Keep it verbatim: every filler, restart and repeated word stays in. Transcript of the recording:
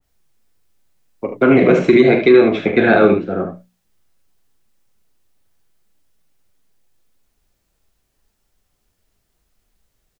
فكرني بس بيها كده، مش فاكرها قوي بصراحة.